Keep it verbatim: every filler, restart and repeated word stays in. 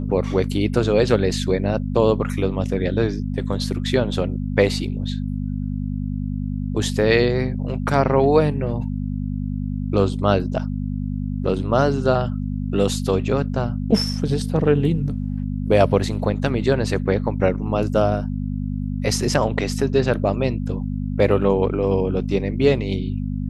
por huequitos o eso, les suena todo porque los materiales de construcción son pésimos. Usted, un carro bueno, los Mazda, los Mazda, los Toyota. Uf, ese está re lindo. Vea, por cincuenta millones se puede comprar un Mazda. Este es, aunque este es de salvamento, pero lo, lo, lo tienen bien y